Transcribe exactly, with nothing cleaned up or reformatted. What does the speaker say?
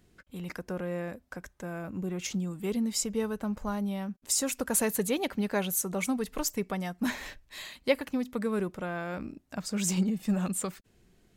или которые как-то были очень неуверены в себе в этом плане. Все, что касается денег, мне кажется, должно быть просто и понятно. Я как-нибудь поговорю про обсуждение финансов.